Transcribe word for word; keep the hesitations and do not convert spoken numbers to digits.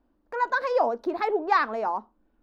ก็เราต้องให้โหยคิดให้ทุกอย่างเลยเหรอ